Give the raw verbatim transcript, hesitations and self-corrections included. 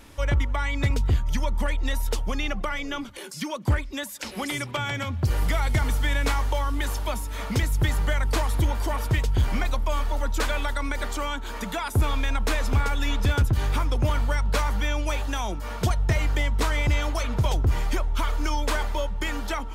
That be binding. You a greatness, we need to bind them. You a greatness, we need to bind them. God got me spitting out bar misfuss. Misfits better cross to a CrossFit. Make a fun for a trigger like a Megatron. To God's son, man, I pledge my allegiance. I'm the one rap God's been waiting on. What they been praying and waiting for. Hip hop new rapper, been jump.